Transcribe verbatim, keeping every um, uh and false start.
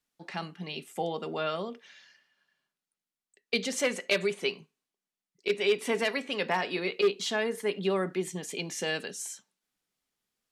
company for the world. It just says everything. It, it says everything about you. It, it shows that you're a business in service.